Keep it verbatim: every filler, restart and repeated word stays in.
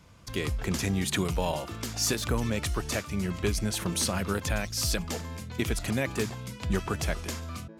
continues to evolve. Cisco makes protecting your business from cyber attacks simple. If it's connected, you're protected.